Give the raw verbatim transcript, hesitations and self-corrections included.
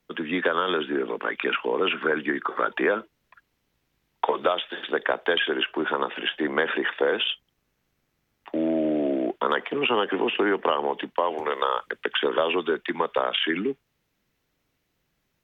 ότι βγήκαν άλλες δύο ευρωπαϊκές χώρες, Βέλγιο και Κροατία, κοντά στις δεκατέσσερις που είχαν αθροιστεί μέχρι χθες, που ανακοίνωσαν ακριβώς το ίδιο πράγμα, ότι πάγουν να επεξεργάζονται αιτήματα ασύλου